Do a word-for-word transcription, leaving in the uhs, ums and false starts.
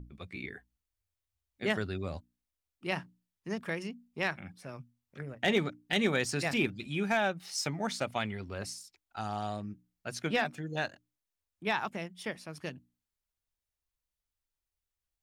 a book a year. It yeah. really will. Yeah. Isn't that crazy? Yeah. Mm. So anyway. Anyway, anyway so yeah. Steve, you have some more stuff on your list. Um, let's go yeah. through that. Yeah. Okay. Sure. Sounds good.